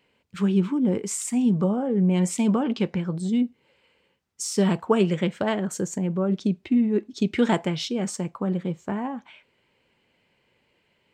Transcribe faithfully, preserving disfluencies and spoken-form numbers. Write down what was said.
voyez-vous, le symbole, mais un symbole qui a perdu ce à quoi il réfère, ce symbole, qui est plus, qui est plus rattaché à ce à quoi il réfère.